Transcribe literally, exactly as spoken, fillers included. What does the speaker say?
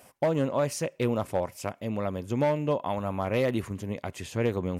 Onion O S è una forza, emula mezzo mondo, ha una marea di funzioni accessorie come un